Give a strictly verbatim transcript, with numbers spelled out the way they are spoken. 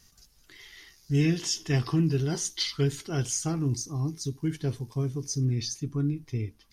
Wählt der Kunde Lastschrift als Zahlungsart, so prüft der Verkäufer zunächst die Bonität.